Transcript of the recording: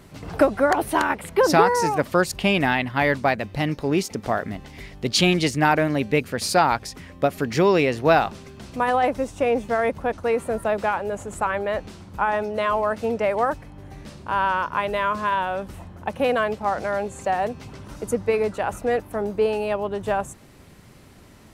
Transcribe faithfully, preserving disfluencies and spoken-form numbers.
Go girl, Socks! Go Socks girl. is the first canine hired by the Penn Police Department. The change is not only big for Socks, but for Julie as well. My life has changed very quickly since I've gotten this assignment. I'm now working day work. Uh, I now have a canine partner instead. It's a big adjustment from being able to just